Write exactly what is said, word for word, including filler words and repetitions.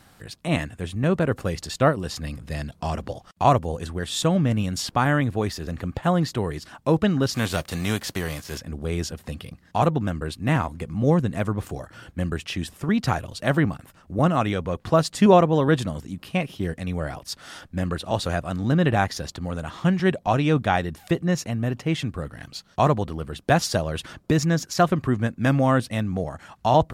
And there's no better place to start listening than Audible. Audible is where so many inspiring voices and compelling stories open listeners up to new experiences and ways of thinking. Audible members now get more than ever before. Members choose three titles every month, one audiobook plus two Audible originals that you can't hear anywhere else. Members also have unlimited access to more than one hundred audio-guided fitness and meditation programs. Audible delivers bestsellers, business, self-improvement, memoirs, and more, all